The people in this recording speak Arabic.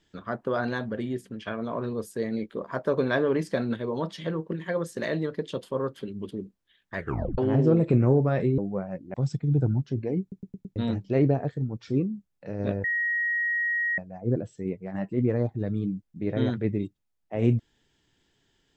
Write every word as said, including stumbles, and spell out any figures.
حتى بقى هنلعب باريس مش عارف نلعب إيه، بس يعني ك- حتى لو كنا لعبنا باريس كان هيبقى ماتش حلو وكل حاجه، بس العيال دي ما كانتش هتفرط في البطوله حاجه انا عايز اقول او. لك ان هو بقى ايه، هو لو بارسا كسبت الماتش الجاي، انت مم. هتلاقي بقى اخر ماتشين آه اللعيبه الاساسيه، يعني هتلاقيه بيريح لامين، بيريح مم. بدري، هيدي